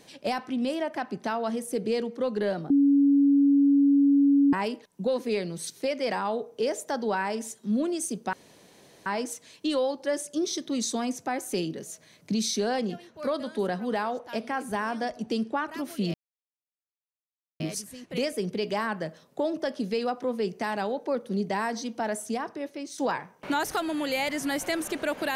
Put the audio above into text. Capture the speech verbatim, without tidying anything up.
é a primeira capital a receber o programa. Governos federal, estaduais, municipais e outras instituições parceiras. Cristiane, produtora rural, é casada e tem quatro filhos. Desempregada, conta que veio aproveitar a oportunidade para se aperfeiçoar. Nós, como mulheres, nós temos que procurar